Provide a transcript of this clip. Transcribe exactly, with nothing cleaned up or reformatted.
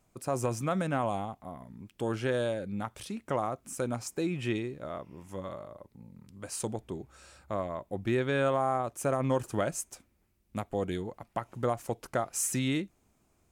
docela zaznamenala to, že například se na stage v, ve sobotu objevila dcera North West na pódiu a pak byla fotka Sia